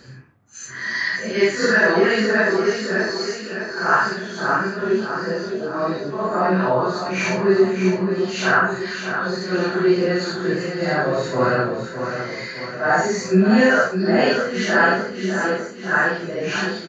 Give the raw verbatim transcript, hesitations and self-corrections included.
Jetzt beim Haus, die Schule, die Schule, die Stadt, das ist natürlich jetzt eine Herausforderung. Was ist mir leicht gestaltet, gestaltet, gestaltet,